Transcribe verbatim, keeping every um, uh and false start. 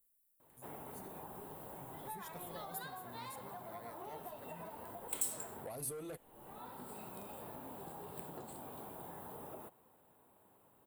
مفيش تفرقة اصلا في المناسبات العائلية، تعرف الكلام ده؟ وعايز اقول لك